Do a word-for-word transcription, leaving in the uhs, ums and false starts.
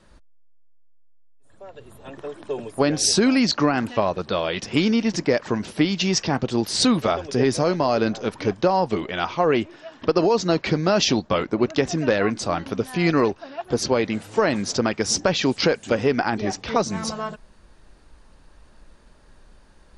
When Suli's grandfather died, he needed to get from Fiji's capital Suva to his home island of Kadavu in a hurry, but there was no commercial boat that would get him there in time for the funeral, persuading friends to make a special trip for him and his cousins.